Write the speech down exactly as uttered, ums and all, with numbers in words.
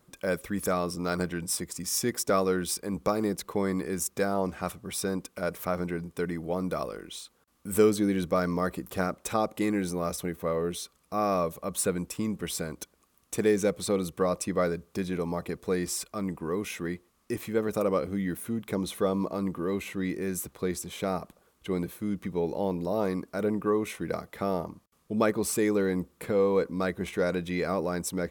at three thousand nine hundred sixty-six dollars, and Binance Coin is down half a percent at five hundred thirty-one dollars. Those are leaders by market cap. Top gainers in the last twenty-four hours, A V up seventeen percent. Today's episode is brought to you by the digital marketplace Ungrocery. If you've ever thought about who your food comes from, Ungrocery is the place to shop. Join the food people online at ungrocery dot com. Well, Michael Saylor and co at MicroStrategy outlined some